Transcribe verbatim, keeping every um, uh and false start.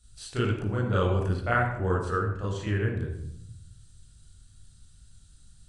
stood at the window with his back towards her until she had ended.